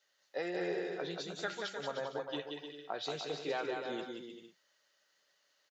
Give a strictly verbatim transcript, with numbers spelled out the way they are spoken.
É, a gente não se acostuma, né? Porque a gente é criado aqui